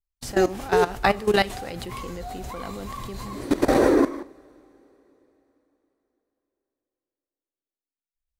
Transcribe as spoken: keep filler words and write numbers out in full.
So uh, I do like to educate the people about the gibbon.